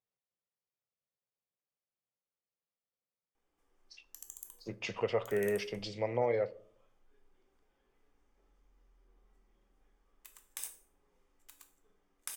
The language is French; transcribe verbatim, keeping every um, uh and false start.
Et tu préfères que je te le dise maintenant et après.